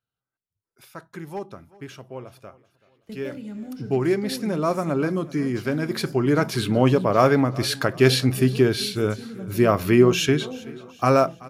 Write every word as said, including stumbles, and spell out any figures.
θα κρυβόταν πίσω από όλα αυτά. Και μπορεί εμείς στην Ελλάδα να λέμε ότι δεν έδειξε πολύ ρατσισμό, για παράδειγμα τις κακές συνθήκες διαβίωσης, αλλά